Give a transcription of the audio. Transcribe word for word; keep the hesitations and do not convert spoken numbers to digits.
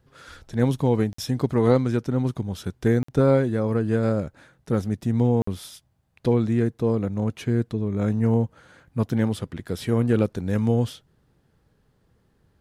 Teníamos como veinticinco programas, ya tenemos como setenta y ahora ya transmitimos todo el día y toda la noche, todo el año. No teníamos aplicación, ya la tenemos.